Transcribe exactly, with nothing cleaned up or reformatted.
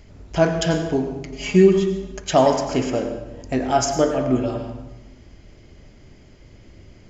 Tan Chan Boon, Hugh Charles Clifford and Azman Abdullah.